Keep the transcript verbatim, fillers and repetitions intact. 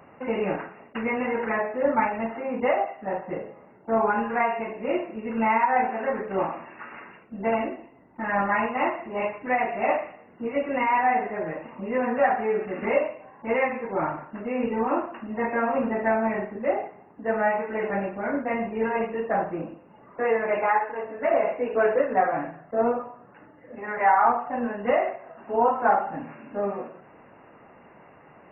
தெரியும். இது என்னது பிளஸ் மைனஸ் இது plus. So one bracket this இதுக்கு நேராக இருக்கிறத விட்டுருவோம். தென் மைனஸ் எக்ஸ் பிராக்கெட் இதுக்கு நேராக இருக்கிறது இது வந்து அப்படியே விட்டுட்டு எதை எடுத்துக்குவோம், இது இதுவும் இந்த டேர்மும் இந்த டேர்மும் எடுத்துட்டு இதை மல்டிப்ளை பண்ணிக்கணும். Than zero into something. So இதோட calculation X equal to eleven. So இதனுடைய ஆப்ஷன் வந்து ஃபோர்த் ஆப்ஷன். ஸோ